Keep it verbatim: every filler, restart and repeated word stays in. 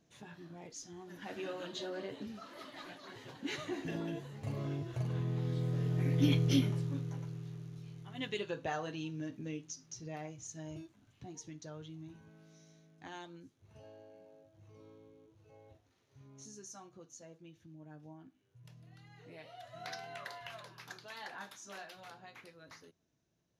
Fucking great song. Hope you all enjoyed it. I'm in a bit of a ballady mood today, so thanks for indulging me. Um, this is a song called Save Me From What I Want. Yeah. I'm glad. I'm just like, oh, I hope people actually...